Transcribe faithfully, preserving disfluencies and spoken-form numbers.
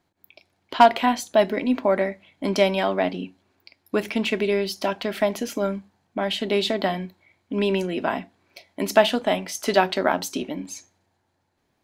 Podcast by Brittany Porter and Danielle Reddy, with contributors Doctor Francis Leung, Marcia Desjardins, and Mimi Levi, and special thanks to Doctor Rob Stevens.